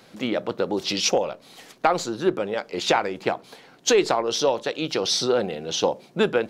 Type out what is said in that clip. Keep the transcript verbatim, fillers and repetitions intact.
帝啊不得不知错了。当时日本人也吓了一跳。最早的时候，在一九四二年的时候，日本